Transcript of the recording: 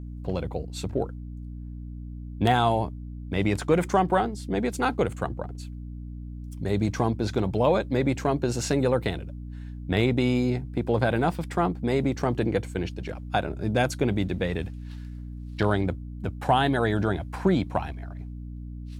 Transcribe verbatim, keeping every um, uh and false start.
political support. Now, maybe it's good if Trump runs. Maybe it's not good if Trump runs. Maybe Trump is going to blow it. Maybe Trump is a singular candidate. Maybe people have had enough of Trump. Maybe Trump didn't get to finish the job. I don't know. That's going to be debated during the, the primary or during a pre-primary.